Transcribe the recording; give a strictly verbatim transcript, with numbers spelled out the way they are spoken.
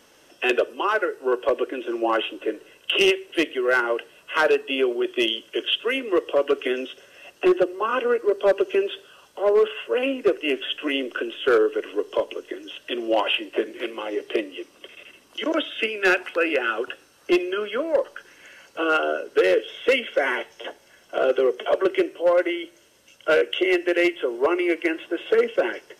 and the moderate Republicans in Washington can't figure out how to deal with the extreme Republicans, and the moderate Republicans are afraid of the extreme conservative Republicans in Washington, in my opinion. You're seeing that play out in New York. Uh, the SAFE Act, uh, the Republican Party uh, candidates are running against the SAFE Act.